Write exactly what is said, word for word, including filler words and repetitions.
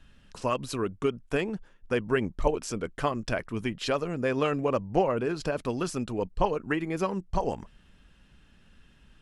Clubs are a good thing. They bring poets into contact with each other, and they learn what a bore it is to have to listen to a poet reading his own poem.